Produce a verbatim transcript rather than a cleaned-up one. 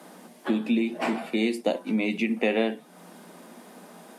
quickly to face the imagined terror.